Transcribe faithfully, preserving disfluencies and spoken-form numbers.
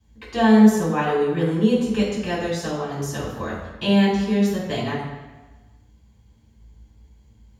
done, so why do we really need to get together, so on and so forth. And here's the thing, I've